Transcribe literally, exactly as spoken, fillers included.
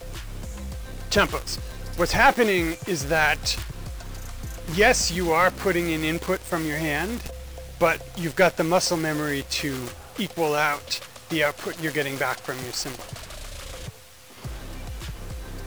Tempos. What's happening is that, yes, you are putting in input from your hand, but you've got the muscle memory to equal out the output you're getting back from your cymbal.